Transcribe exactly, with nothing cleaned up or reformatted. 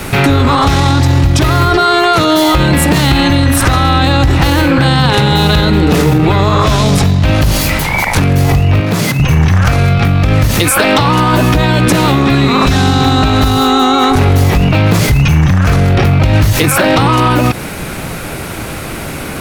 It's the art of pareidolia. It's the art of